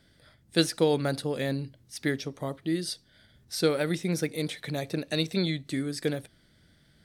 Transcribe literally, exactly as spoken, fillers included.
physical, mental, and spiritual properties. So everything's like interconnected, and anything you do is going to